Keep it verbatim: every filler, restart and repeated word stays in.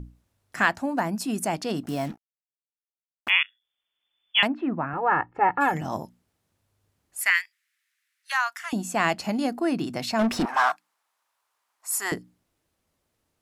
卡通玩具在这边，玩具娃娃在二楼。三，要看一下陈列柜里的商品吗？四，